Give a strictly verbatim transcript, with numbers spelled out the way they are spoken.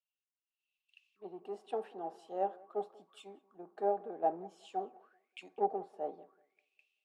Les questions financières constituent le cœur de la mission du Haut Conseil.